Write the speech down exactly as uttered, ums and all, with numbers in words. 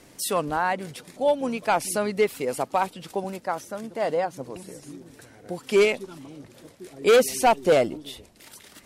Dicionário de comunicação e defesa. A parte de comunicação interessa a vocês, porque esse satélite